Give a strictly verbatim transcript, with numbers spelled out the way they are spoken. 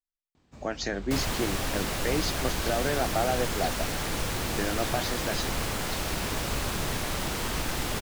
Quan servisquin el peix pots traure la pala de plata, però no passes d'ací.